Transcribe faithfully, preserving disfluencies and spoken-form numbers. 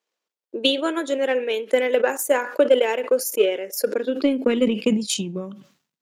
Vivono generalmente nelle basse acque delle aree costiere, soprattutto in quelle ricche di cibo.